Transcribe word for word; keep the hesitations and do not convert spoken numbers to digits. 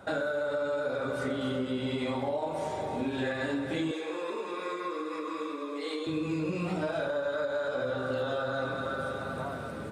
في غفلة من هذا